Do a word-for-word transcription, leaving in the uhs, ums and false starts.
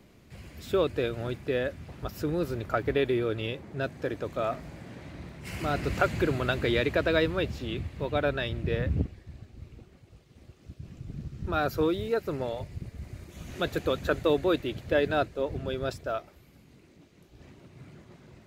焦点を置いて、まあ、スムーズにかけれるようになったりとか、まあ、あとタックルもなんかやり方がいまいちわからないんで、まあそういうやつも、まあ、ちょっとちゃんと覚えていきたいなと思いました。